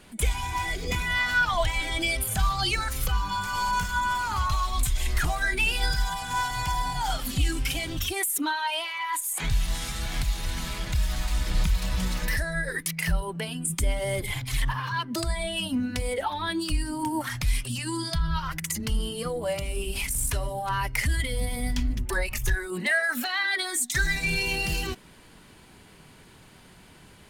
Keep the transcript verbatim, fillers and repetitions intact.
Dead now, and it's all your fault. Courtney Love, you can kiss my ass. Kurt Cobain's dead, I blame it on you. You locked me away so I couldn't break through Nirvana's dream.